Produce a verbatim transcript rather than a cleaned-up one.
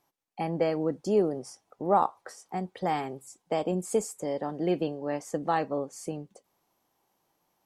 and there were dunes, rocks, and plants that insisted on living where survival seemed.